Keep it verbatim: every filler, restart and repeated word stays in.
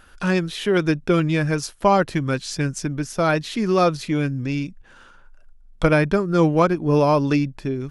I am sure that Doña has far too much sense, and besides, she loves you and me. But I don't know what it will all lead to.